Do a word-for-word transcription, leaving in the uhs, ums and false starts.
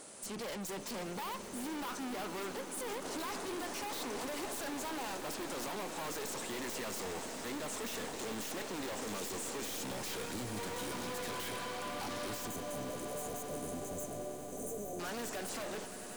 Wieder im September? Sie machen ja wohl Witze. Vielleicht wegen der Kirschen oder Hitze im Sommer. Das mit der Sommerpause ist doch jedes Jahr so. Wegen der Frische. Drum schmecken die auch immer so frisch. Mancherie mit Diamantkirsche. Ab ersten September. Mann ist ganz verrückt.